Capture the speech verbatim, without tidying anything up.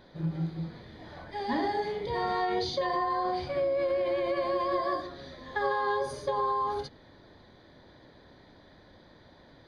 And I shall hear a soft